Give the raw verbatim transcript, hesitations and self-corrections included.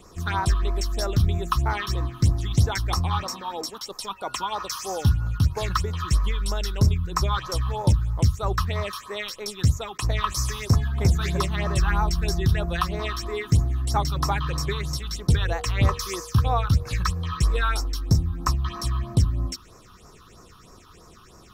Tired of niggas telling me it's timing. G-Shock or Audemars, what the fuck I bother for? Fuck bitches, get money, no need to guard your whore. I'm so past that, and you're so past this. Can't say you had it all, cause you never had this. Talk about the best shit, you better add this part. Yeah.